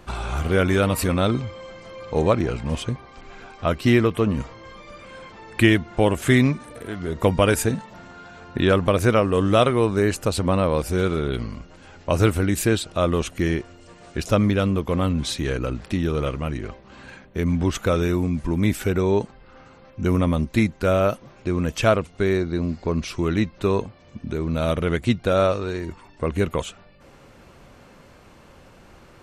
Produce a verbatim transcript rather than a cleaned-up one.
Realidad nacional, o varias, no sé. Aquí el otoño, que por fin eh, comparece, y al parecer a lo largo de esta semana va a hacer, eh, va a hacer felices a los que están mirando con ansia el altillo del armario, en busca de un plumífero, de una mantita, de un echarpe, de un consuelito, de una rebequita, de cualquier cosa.